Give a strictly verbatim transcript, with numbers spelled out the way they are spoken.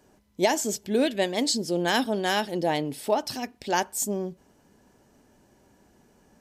Ja, es ist blöd, wenn Menschen so nach und nach in deinen Vortrag platzen.